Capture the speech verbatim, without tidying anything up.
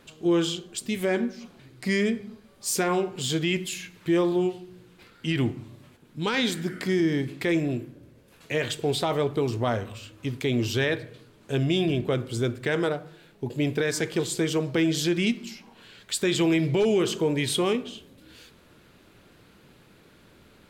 hoje estivemos, que são geridos pelo I R U. Mais de que quem é responsável pelos bairros e de quem os gere, a mim, enquanto Presidente de Câmara, o que me interessa é que eles sejam bem geridos, que estejam em boas condições